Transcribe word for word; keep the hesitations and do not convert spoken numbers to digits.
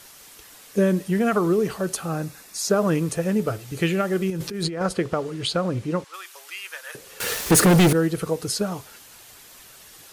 then you're going to have a really hard time selling to anybody because you're not going to be enthusiastic about what you're selling. If you don't really believe in it, it's going to be very difficult to sell.